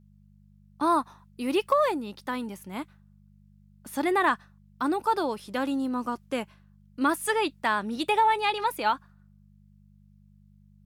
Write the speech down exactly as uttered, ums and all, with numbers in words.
ああ、百合公園に行きたいんですね。それならあの角を左に曲がってまっすぐ行った右手側にありますよ。